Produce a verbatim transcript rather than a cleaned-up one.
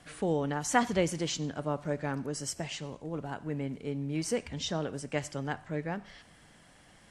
four. Now, Saturday's edition of our programme was a special all about women in music, and Charlotte was a guest on that programme.